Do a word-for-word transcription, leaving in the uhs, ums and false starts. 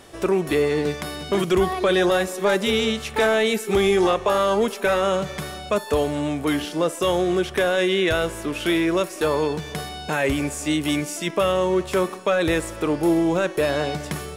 трубе вдруг полилась водичка и смыла паучка. Потом вышло солнышко и осушило все. А инси-винси паучок полез в трубу опять.